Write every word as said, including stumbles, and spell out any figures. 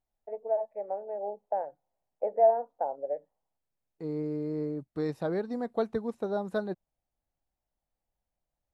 Película que más me gusta es de Adam Sandler. Eh, pues a ver, dime cuál te gusta de Adam Sandler.